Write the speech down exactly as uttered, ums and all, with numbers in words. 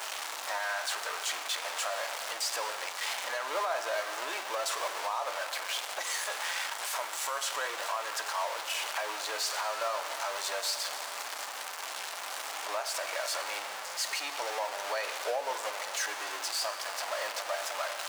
And that's what they were teaching and trying to instill in me. And I realized that I'm really blessed with a lot of mentors. From first grade on into college, I was just, I don't know, I was just blessed, I guess. I mean, these people along the way, all of them contributed to something, to my intellect, to my